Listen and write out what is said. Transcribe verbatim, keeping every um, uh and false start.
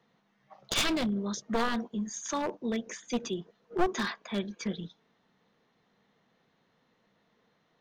Cannon was born in Salt Lake City, Utah Territory.